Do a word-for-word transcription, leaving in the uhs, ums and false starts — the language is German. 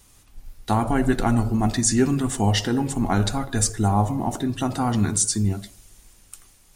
Dabei wird eine romantisierende Vorstellung vom Alltag der Sklaven auf den Plantagen inszeniert.